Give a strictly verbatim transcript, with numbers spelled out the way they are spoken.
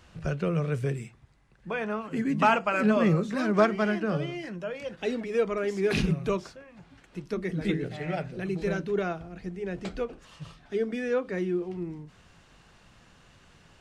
para todos los referís. Bueno, y, ¿viste? Bar para todos. Mismo, claro, no, bar para bien, todos. Está bien, está bien. Hay un video, perdón, hay un video de TikTok. Sí. TikTok es la, sí, la, la literatura argentina de TikTok. Hay un video que hay un